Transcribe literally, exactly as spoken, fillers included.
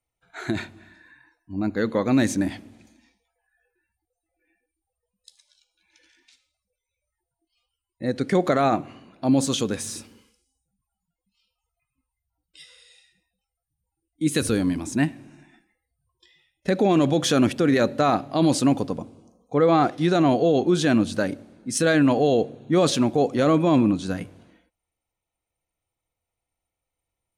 もうなんかよくわかんないですね。えっと、今日からアモス書です。一節を読みますね。テコアの牧者の一人であったアモスの言葉。これはユダの王ウジヤの時代、イスラエルの王ヨアシの子ヤロブアムの時代、